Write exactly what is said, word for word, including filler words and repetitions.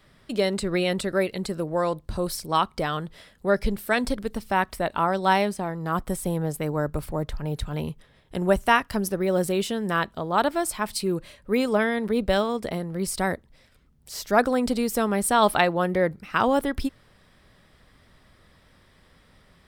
begin to reintegrate into the world post-lockdown, we're confronted with the fact that our lives are not the same as they were before twenty twenty. And with that comes the realization that a lot of us have to relearn, rebuild, and restart. Struggling to do so myself, I wondered how other people